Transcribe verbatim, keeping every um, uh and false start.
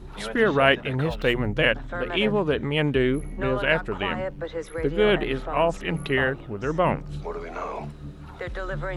Shakespeare writes in his statement that the evil that men do lives after them. The good is oft interred with their bones. What do we know? They're delivering